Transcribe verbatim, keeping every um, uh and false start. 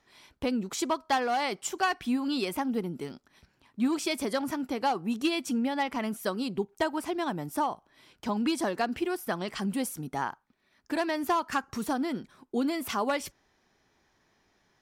백육십억 달러의 추가 비용이 예상되는 등 뉴욕시의 재정 상태가 위기에 직면할 가능성이 높다고 설명하면서 경비 절감 필요성을 강조했습니다. 그러면서 각 부서는 오는 사월 십